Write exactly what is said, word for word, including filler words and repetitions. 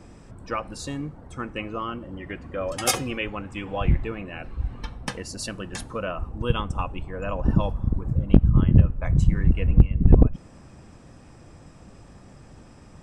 drop this in, turn things on, and you're good to go. Another thing you may want to do while you're doing that is to simply just put a lid on top of here. That'll help with any kind of bacteria getting in.